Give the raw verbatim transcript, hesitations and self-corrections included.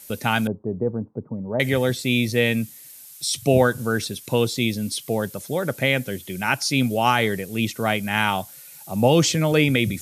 the time that the difference between regular season sport versus postseason sport. The Florida Panthers do not seem wired, at least right now, emotionally, maybe